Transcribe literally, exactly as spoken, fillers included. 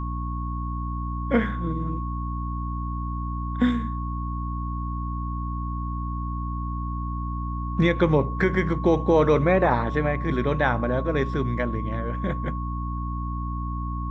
อือฮึ เนี่ยก็หมดคือคือคือกลัวกลัวโดนแม่ด่าใช่ไหมคือหรือโดนด่ามาแล้วก็เลยซึมกันหรือไง